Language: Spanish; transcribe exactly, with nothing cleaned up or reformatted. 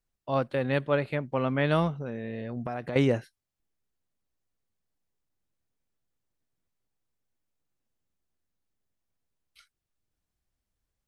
O tener, por ejemplo, por lo menos eh, un paracaídas.